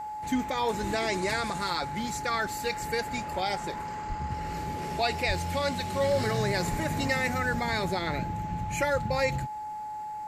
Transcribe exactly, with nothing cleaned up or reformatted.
two thousand nine Yamaha V-Star six fifty Classic. Bike has tons of chrome and only has fifty-nine hundred miles on it. Sharp bike.